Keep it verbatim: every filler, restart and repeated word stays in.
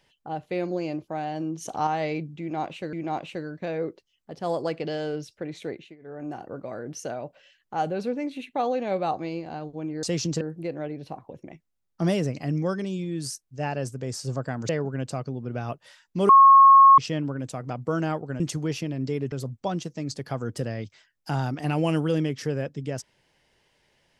uh, family and friends. I do not sugar, do not sugarcoat. I tell it like it is, pretty straight shooter in that regard. So uh, those are things you should probably know about me uh, when you're getting ready to talk with me. Amazing. And we're going to use that as the basis of our conversation. We're going to talk a little bit about motivation. We're going to talk about burnout. We're going to intuition and data. There's a bunch of things to cover today. Um, and I want to really make sure that the guests